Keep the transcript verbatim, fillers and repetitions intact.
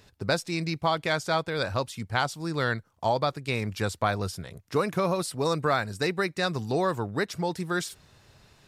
the best D and D podcast out there that helps you passively learn all about the game just by listening. Join co-hosts Will and Brian as they break down the lore of a rich multiverse